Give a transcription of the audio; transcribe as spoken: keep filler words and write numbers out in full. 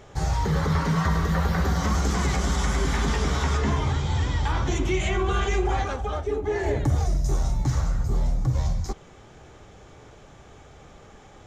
I've been getting money, where the fuck you been?